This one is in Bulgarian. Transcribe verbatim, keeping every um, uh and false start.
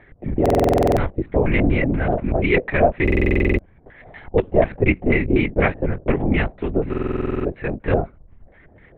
изпълнение на Мария Кафе от някои тези избраха на първо място да за децата.